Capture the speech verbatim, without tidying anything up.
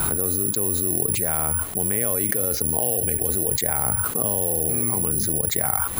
都是都是我家，我没有一个什么哦，美国是我家，哦，澳门是我家，